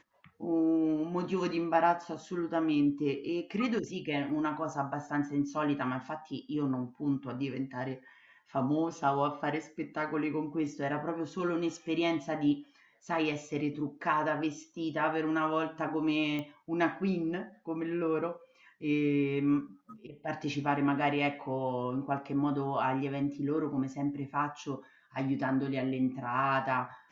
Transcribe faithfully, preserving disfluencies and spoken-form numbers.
un motivo di imbarazzo assolutamente e credo sì che è una cosa abbastanza insolita, ma infatti io non punto a diventare famosa o a fare spettacoli con questo, era proprio solo un'esperienza di, sai, essere truccata, vestita per una volta come una queen, come loro, e, e partecipare magari, ecco, in qualche modo agli eventi loro, come sempre faccio, aiutandoli all'entrata